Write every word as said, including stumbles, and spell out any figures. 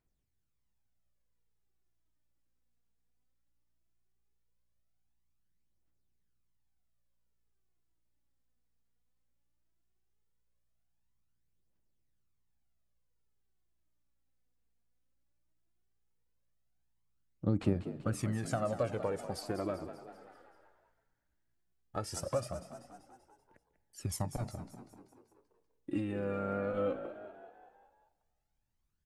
Ok. Ouais, c'est mieux, c'est un avantage de parler français là-bas, quoi. Ah, c'est sympa ça. C'est sympa, toi. Et euh...